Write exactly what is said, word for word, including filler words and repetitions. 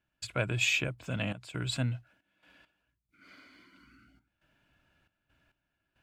by the ship than answers, and